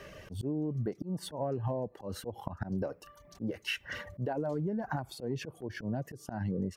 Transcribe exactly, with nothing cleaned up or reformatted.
زور به این سوالها پاسخ خواهم داد. یک، دلایل افزایش خشونت صهیونیستی